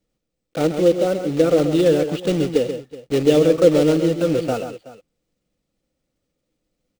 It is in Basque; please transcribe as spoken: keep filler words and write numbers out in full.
Kantuetan indar handia erakusten dute, jende aurreko emanaldietan bezala.